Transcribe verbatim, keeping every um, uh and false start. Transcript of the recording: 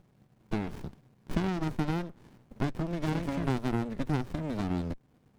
مثلا به تو میگن که رزرندگی تاثیر میذاره